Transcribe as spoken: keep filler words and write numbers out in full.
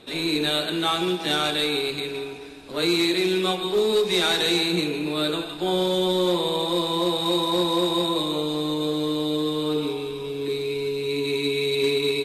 الذين أنعمت عليهم غير المغضوب عليهم ولا الضالين.